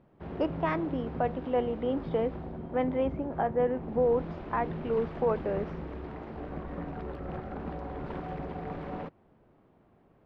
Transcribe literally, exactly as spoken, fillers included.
It can be particularly dangerous when racing other boats at close quarters.